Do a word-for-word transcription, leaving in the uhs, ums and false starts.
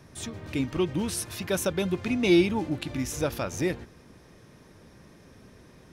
Quem produz fica sabendo primeiro o que precisa fazer